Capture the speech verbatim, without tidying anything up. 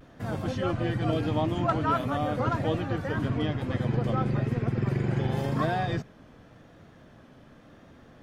तो खुशी होती है कि नौजवानों को जो है ना कुछ पॉजिटिव सरगर्मियाँ करने का मौका मिलता है। तो मैं इस